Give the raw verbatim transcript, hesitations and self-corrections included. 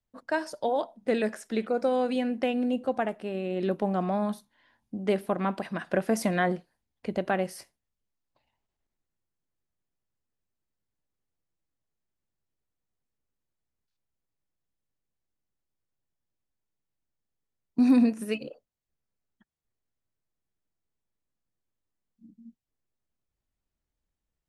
buscas o te lo explico todo bien técnico para que lo pongamos de forma pues más profesional. ¿Qué te parece? Sí.